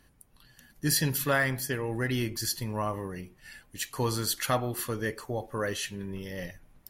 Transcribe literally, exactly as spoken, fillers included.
This inflames their already existing rivalry, which causes trouble for their cooperation in the air.